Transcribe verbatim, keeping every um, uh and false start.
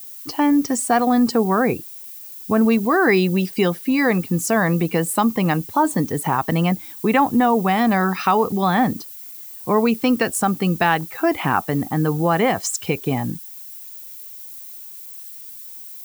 tend to settle into worry. When we worry, we feel fear and concern because something unpleasant is happening and we don't know when or how it will end. Or we think that something bad could happen and the what-ifs kick in.